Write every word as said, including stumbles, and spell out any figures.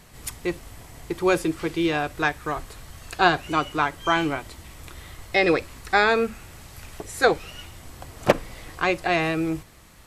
if it wasn't for the uh, black rot. Uh, not black, brown rot. Anyway, um, so I um